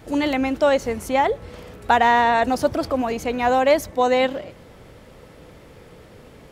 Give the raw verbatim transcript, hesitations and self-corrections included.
Un elemento esencial para nosotros como diseñadores poder